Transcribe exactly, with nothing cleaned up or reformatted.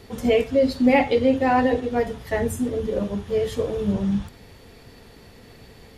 Täglich mehr Illegale über die Grenzen in die Europäische Union.